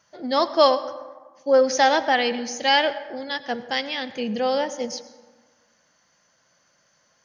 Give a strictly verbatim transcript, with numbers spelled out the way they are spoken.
No Coke fue usada para ilustrar una campaña antidrogas en su